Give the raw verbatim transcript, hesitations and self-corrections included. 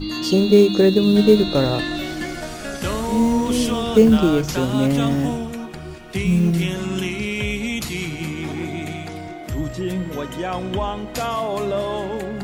死んでいくらでも見れるから、えー、便利ですよね。うん、如今我仰望高楼